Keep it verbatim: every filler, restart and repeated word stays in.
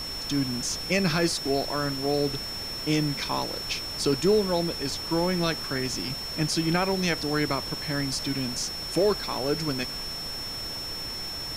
students in high school are enrolled in college. So dual enrollment is growing like crazy. And so you not only have to worry about preparing students for college when they